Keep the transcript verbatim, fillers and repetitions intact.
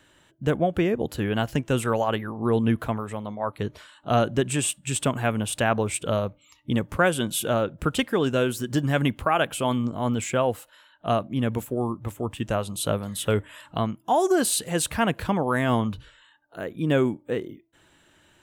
that won't be able to. And I think those are a lot of your real newcomers on the market uh, that just, just don't have an established uh, you know, presence, uh, particularly those that didn't have any products on, on the shelf uh, you know, before before two thousand seven. So um, all this has kind of come around, uh, you know, uh,